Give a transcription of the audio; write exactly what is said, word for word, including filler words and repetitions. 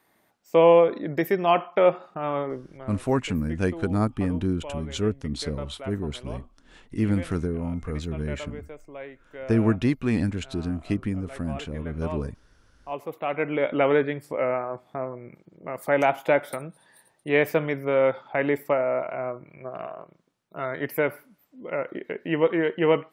So this is not... Uh, uh, Unfortunately, they could not be induced to exert themselves vigorously, even for their own preservation. They were deeply interested in keeping the French out of Italy. Also started leveraging uh, um, file abstraction. A S M is uh, highly, uh, um, uh, it's a, uh, your, your